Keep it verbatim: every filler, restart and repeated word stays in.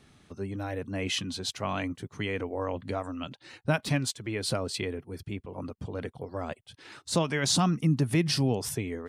the United Nations is trying to create a world government. That tends to be associated with people on the political right. So there are some individual theories